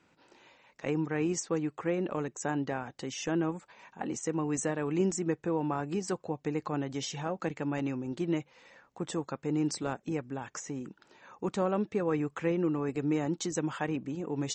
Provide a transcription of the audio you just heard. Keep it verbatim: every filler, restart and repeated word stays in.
Kaimu rais wa Ukraine Alexander Tishanov alisema wizara ya ulinzi imepewa maagizo kuwapeleka wanajeshi hao katika maeneo mengine kutoka peninsula ya Black Sea. Utawala mpya wa Ukraine unaoegemea nchi za magharibi